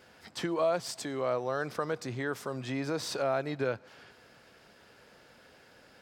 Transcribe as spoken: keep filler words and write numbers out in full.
to us, to uh, learn from it, to hear from Jesus. Uh, I need to